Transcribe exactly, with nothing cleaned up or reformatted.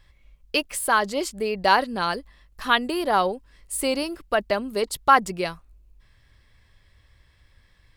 ਇੱਕ ਸਾਜ਼ਿਸ਼ ਦੇ ਡਰ ਨਾਲ, ਖਾਂਡੇ ਰਾਓ ਸੇਰਿੰਗਪਟਮ ਵਿੱਚ ਭੱਜ ਗਿਆ।